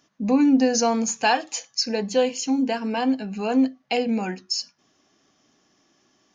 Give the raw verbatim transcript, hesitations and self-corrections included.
Bundesanstalt sous la direction d'Hermann von Helmholtz.